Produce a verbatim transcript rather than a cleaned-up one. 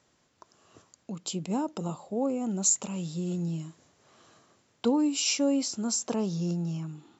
у тебя плохое настроение то еще и с настроением